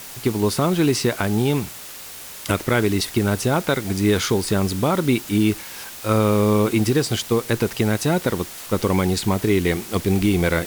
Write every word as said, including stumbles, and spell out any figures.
В Лос-Анджелесе они отправились в кинотеатр, где шел сеанс Барби, и э, интересно, что этот кинотеатр, вот, в котором они смотрели «Оппенгеймера»